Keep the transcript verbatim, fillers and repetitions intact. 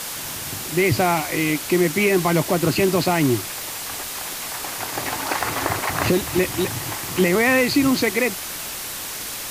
de esa eh, que me piden para los cuatrocientos años. Yo le, le, les voy a decir un secreto.